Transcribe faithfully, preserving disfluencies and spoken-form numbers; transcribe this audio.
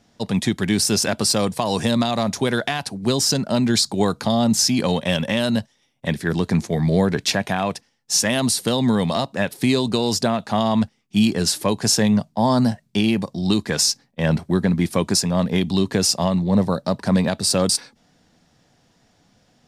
Helping to produce this episode, follow him out on Twitter at Wilson underscore Conn, C O N N. And if you're looking for more to check out, Sam's Film Room up at field goals dot com. He is focusing on Abe Lucas, and we're going to be focusing on Abe Lucas on one of our upcoming episodes.